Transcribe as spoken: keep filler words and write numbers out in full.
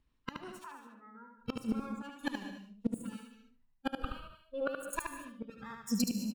I will tell you, Mama, as well as I can, he said. But he wants to tell me what I'm to do.